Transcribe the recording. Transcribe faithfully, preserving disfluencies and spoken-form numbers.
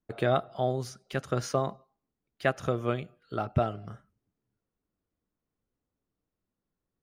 A K onze quatre cent quatre-vingts La Palme